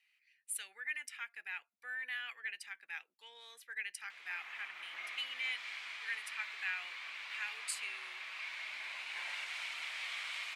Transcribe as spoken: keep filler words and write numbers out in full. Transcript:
So we're going to talk about burnout, we're going to talk about goals, we're going to talk about how to maintain it, we're going to talk about how to